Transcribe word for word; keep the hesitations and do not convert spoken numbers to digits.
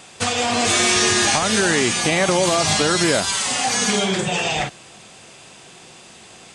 Hungary can't hold off Serbia.